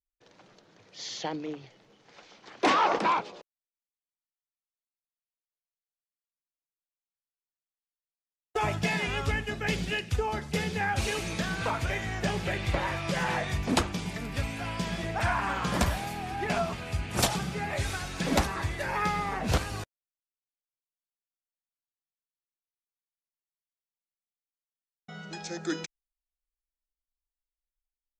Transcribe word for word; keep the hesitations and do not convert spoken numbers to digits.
Sammy. Bastard! I can't even renovation extortion now, you fucking stupid bastard! Ah! You fucking bastard! We take good